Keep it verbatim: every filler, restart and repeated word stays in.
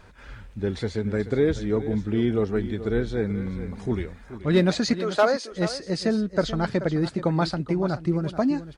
del sesenta y tres, y yo cumplí los veintitrés en julio. Oye, no sé si tú sabes, ¿es, es el personaje periodístico más antiguo en activo en España?